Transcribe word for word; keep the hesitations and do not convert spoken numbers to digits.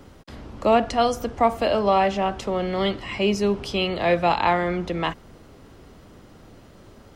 God tells the prophet Elijah to anoint Hazael king over Aram Damascus.